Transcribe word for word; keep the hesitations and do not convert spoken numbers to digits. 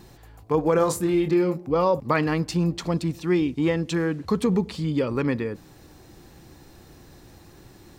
But what else did he do? Well, by nineteen twenty-three, he entered Kotobukiya Limited.